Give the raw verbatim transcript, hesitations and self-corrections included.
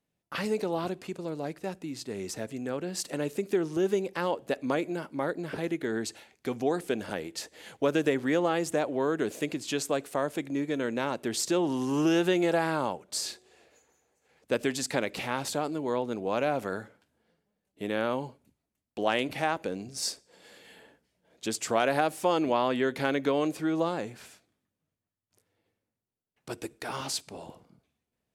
I think a lot of people are like that these days. Have you noticed? And I think they're living out that Martin Heidegger's Geworfenheit. Whether they realize that word or think it's just like Fahrvergnügen or not, they're still living it out. That they're just kind of cast out in the world and whatever, you know, blank happens. Just try to have fun while you're kind of going through life. But the gospel